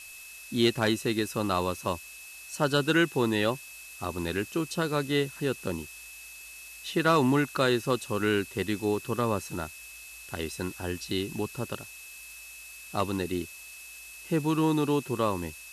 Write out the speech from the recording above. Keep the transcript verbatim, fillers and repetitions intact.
이에 다윗에게서 나와서 사자들을 보내어 아브넬을 쫓아가게 하였더니 시라 우물가에서 저를 데리고 돌아왔으나 다윗은 알지 못하더라. 아브넬이 헤브론으로 돌아오매